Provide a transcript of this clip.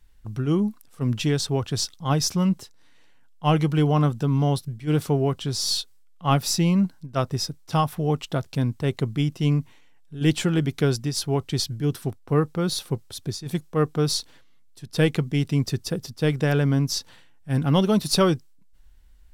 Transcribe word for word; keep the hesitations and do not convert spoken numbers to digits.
Blue from G S Watches Iceland. Arguably one of the most beautiful watches I've seen. That is a tough watch that can take a beating, literally, because this watch is built for purpose, for specific purpose, to take a beating, to, t- to take the elements. And I'm not going to tell you